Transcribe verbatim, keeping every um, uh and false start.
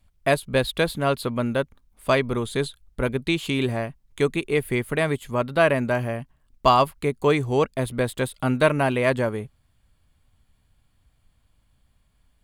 Asbestos ਨਾਲ ਸਬੰਧਤ fibrosis ਪ੍ਰਗਤੀਸ਼ੀਲ ਹੈ ਕਿਉਂਕਿ ਇਹ ਫੇਫੜਿਆਂ ਵਿੱਚ ਵੱਧਦਾ ਰਹਿੰਦਾ ਹੈ, ਭਾਵ ਕਿ ਕੋਈ ਹੋਰ ਐਸਬੈਸਟਸ ਅੰਦਰ ਨਾ ਲਿਆ ਜਾਵੇ।